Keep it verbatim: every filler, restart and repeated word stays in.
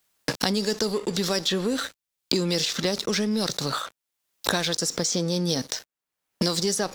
Они готовы убивать живых и умерщвлять уже мертвых. Кажется, спасения нет. Но внезапно